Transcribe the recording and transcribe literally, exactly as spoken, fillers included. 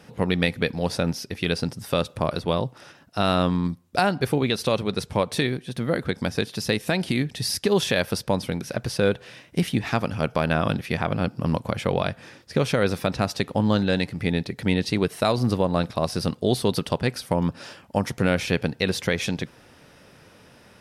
Probably make a bit more sense if you listen to the first part as well. Um, and before we get started with this part two, just a very quick message to say thank you to Skillshare for sponsoring this episode. If you haven't heard by now, and if you haven't heard, I'm not quite sure why, Skillshare is a fantastic online learning community, community with thousands of online classes on all sorts of topics, from entrepreneurship and illustration to